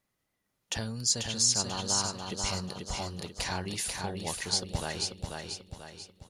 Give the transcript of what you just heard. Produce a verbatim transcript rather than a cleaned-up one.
Towns such as Salalah depend upon the Caliph for water supply.